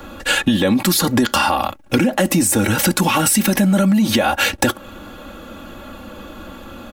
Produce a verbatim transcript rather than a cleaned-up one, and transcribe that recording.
لم تصدقها. رأت الزرافة عاصفة رملية تق...